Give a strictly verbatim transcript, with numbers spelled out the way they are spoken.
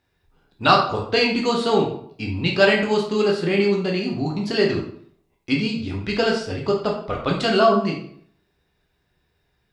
నా కొత్త ఇంటి కోసం ఇన్ని కరెంటు వస్తువుల శ్రేణి ఉందని ఊహించలేదు. ఇది ఎంపికల సరికొత్త ప్రపంచంలా ఉంది!